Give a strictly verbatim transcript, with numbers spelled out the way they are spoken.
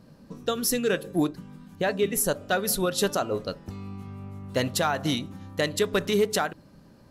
उत्तम सिंग राजपूत ह्या गेली सत्तावीस वर्ष चालवतात. त्यांच्या आधी त्यांचे पती हे चार